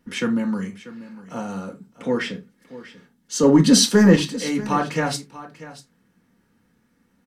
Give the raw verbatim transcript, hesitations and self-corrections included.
Scripture memory uh, portion. So we just finished a podcast